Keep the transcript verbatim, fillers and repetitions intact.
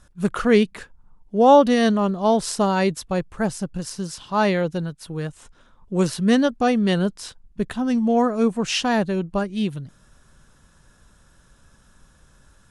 The creek, walled in on all sides by precipices higher than its width, was minute by minute becoming more overshadowed by evening.